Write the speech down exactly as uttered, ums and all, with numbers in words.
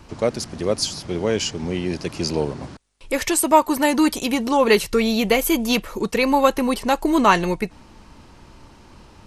Шукати, сподіватися, сподіваюся, що ми її таки зловимо. Якщо собаку знайдуть і відловлять, то її десять діб утримуватимуть на комунальному підприємстві.